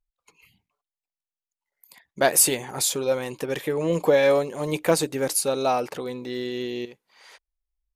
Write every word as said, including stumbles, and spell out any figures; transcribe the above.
Beh, sì, assolutamente, perché comunque ogni, ogni caso è diverso dall'altro, quindi